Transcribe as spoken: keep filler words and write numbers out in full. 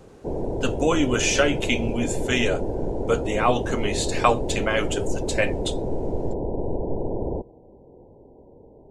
The boy was shaking with fear, but the alchemist helped him out of the tent.